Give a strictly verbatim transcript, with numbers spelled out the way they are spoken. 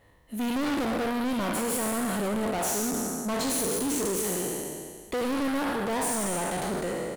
विलीन कंपनीने माझे सामान हरवण्यापासून माझी सुट्टी सुरू झाली तेव्हा मला उदास मन वाटत होते.